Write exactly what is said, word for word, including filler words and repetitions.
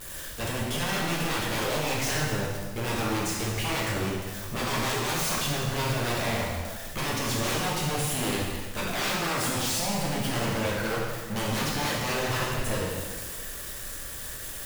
But we cannot make out by any example, in other words, empirically, whether there was such an equilibrium at all. But it is rather to be feared that all laws which seem to be categorical may not be very hypothetical.